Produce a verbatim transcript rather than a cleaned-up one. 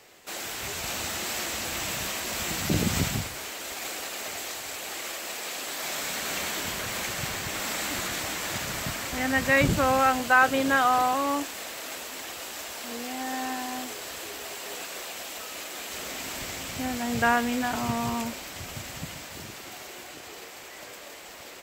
Ayan na guys, oh, ang dami na, oh. Ayan. Ayan, ang dami na, oh.